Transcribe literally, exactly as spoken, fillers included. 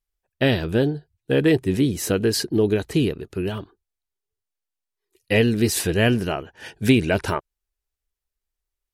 även när det inte visades några tv-program. Elvis föräldrar ville att han